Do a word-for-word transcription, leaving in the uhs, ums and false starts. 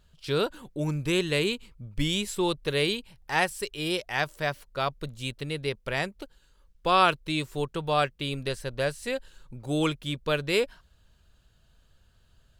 च उं'दे लेई बीह् सौ त्रेई ऐस्स ए ऐफ्फ ऐफ्फ कप जित्तने दे परैंत्त भारती फुटबाल टीम दे सदस्य गोलकीपर दे